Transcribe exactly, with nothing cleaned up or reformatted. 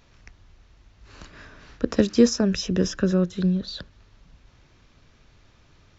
подожди сам себе сказал денис